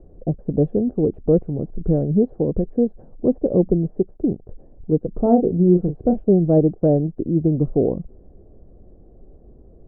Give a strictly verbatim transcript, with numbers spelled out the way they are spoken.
Exhibition, for which Bertram was preparing his four pictures, was to open the sixteenth, with a private view for specially invited friends the evening before.